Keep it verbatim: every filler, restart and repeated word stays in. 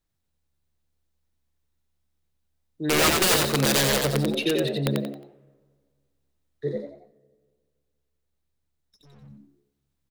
No, no, la secundaria me la pasé muy chido en la secundaria.